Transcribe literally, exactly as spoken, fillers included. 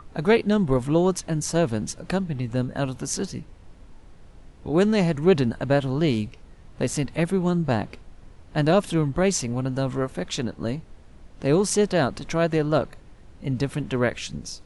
A great number of lords and servants accompanied them out of the city. But when they had ridden about a league, they sent every one back, and after embracing one another affectionately, they all set out to try their luck in different directions.